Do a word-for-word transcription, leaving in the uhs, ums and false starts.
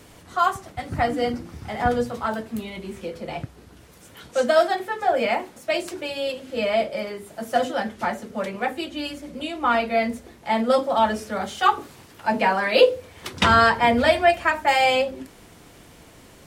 past and present, and elders from other communities here today. For those unfamiliar, Space to Be here is a social enterprise supporting refugees, new migrants, and local artists through our shop, our gallery, uh, and Laneway Cafe,